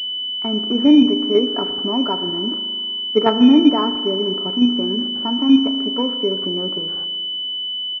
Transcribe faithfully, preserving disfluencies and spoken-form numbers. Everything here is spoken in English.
And even in the case of small government, the government does really important things sometimes that people fail to notice.